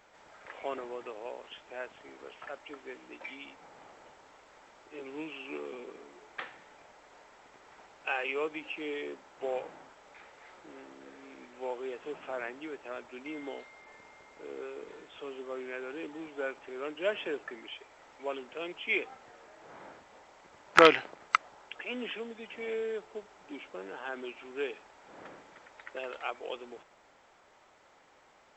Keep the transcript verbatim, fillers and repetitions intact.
خانواده هاست، تاثیر بر سبک زندگی. امروز اعیادی که با واقعیت فرهنگی و تمدنی ما سازگاری نداره امروز در تهران جشن گرفته میشه. والنتاین چیه؟ بله. این نشون میده که خب دشمن همه جوره در ابعاد مختلف